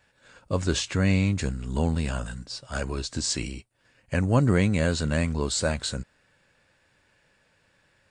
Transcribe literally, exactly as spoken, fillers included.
of the strange and lonely islands I was to see, and wondering as an Anglo Saxon